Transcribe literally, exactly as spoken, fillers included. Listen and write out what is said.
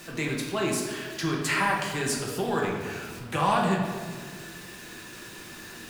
David's place to attack his authority. God had